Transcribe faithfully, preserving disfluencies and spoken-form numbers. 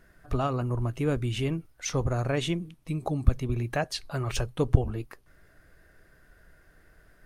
la normativa vigent sobre règim d'incompatibilitats en el sector públic.